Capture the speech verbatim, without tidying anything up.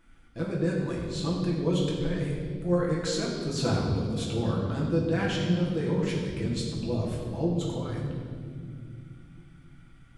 Evidently, something was to pay, for except the sound of the storm and the dashing of the ocean against the bluff, all was quiet.